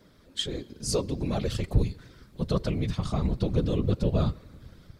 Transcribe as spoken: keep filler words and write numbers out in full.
שזו דוגמה לחיקוי. אותו תלמיד חכם, אותו גדול בתורה,